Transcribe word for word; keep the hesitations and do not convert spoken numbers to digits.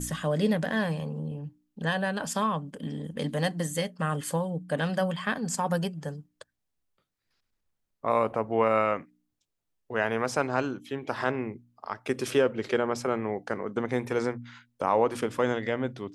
بس حوالينا بقى يعني، لا لا لا، صعب ال- البنات بالذات مع الفار والكلام ده والحقن صعبة جدا. اه طب و... ويعني مثلا هل في امتحان عكيتي فيه قبل كده مثلا وكان قدامك ان انت لازم تعوضي في الفاينل جامد